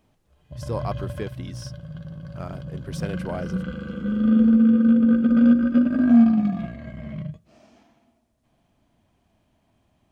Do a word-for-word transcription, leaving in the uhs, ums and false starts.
Still upper fifties uh, in percentage-wise.